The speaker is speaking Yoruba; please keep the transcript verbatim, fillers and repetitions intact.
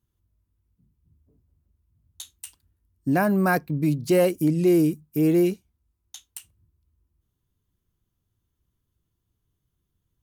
Landmark Beach jẹ́ ilé eré.